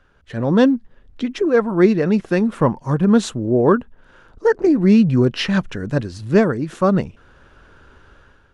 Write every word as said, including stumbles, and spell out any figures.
Gentlemen, did you ever read anything from Artemus Ward? Let me read you a chapter that is very funny.